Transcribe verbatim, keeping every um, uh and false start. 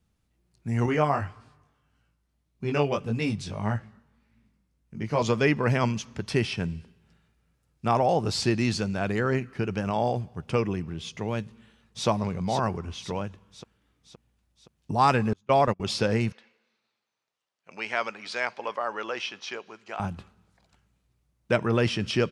And here we are. We know what the needs are. And because of Abraham's petition, not all the cities in that area, could have been all, were totally destroyed. Sodom and Gomorrah were destroyed. Lot and his daughter were saved. And we have an example of our relationship with God. That relationship